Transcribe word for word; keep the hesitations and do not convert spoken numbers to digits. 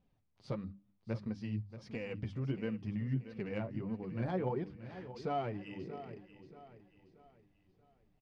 som, hvad skal man sige, skal beslutte, hvem de nye skal være i ungerådet. Men her i år et, så... Øh,